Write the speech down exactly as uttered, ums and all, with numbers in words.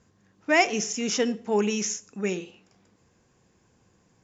where is Fusionopolis Way?